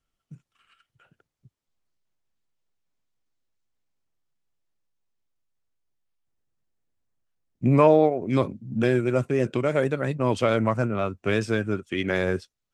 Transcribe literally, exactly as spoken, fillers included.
No, no, de, de las criaturas que habitan ahí, no, o sea, es más general, peces, delfines,